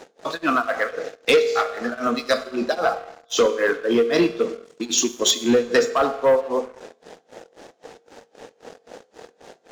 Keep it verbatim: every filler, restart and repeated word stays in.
No tenía nada que ver. Esta primera noticia publicada sobre el rey emérito y sus posibles desfalcos